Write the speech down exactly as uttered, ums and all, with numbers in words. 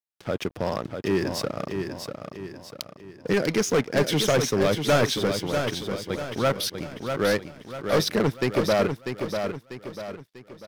touch upon touch is upon, uh, is uh, is uh, yeah, I guess like yeah, exercise select, not exercise selection, like rep schemes, right? I was kind of think about it, think about it, think about it, think about it.